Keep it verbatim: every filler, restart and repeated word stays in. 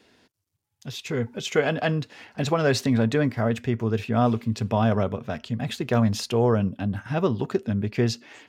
That's true. That's true. And, and and it's one of those things I do encourage people that if you are looking to buy a robot vacuum, actually go in store and, and have a look at them, because